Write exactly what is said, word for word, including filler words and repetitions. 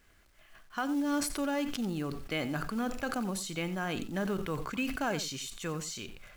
ハンガーストライキによって亡くなったかもしれないなどと繰り返し主張し、